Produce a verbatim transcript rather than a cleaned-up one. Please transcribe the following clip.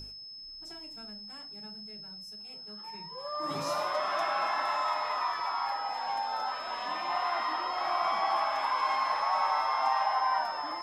허정이 들어간다. 여러분들 마음속에 노크.